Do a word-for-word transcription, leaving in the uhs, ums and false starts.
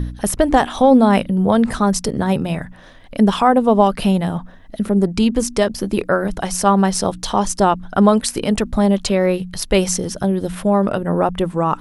I spent that whole night in one constant nightmare, in the heart of a volcano, and from the deepest depths of the earth I saw myself tossed up amongst the interplanetary spaces under the form of an eruptive rock.